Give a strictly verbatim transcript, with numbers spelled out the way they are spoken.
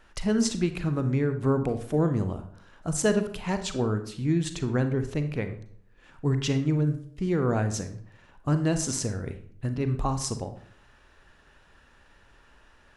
tends to become a mere verbal formula, a set of catchwords used to render thinking, or genuine theorizing, unnecessary and impossible.